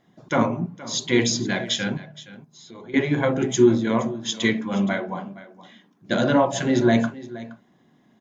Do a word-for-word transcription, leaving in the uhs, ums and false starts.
term state selection. So here you have to choose your state one by one. The other option is like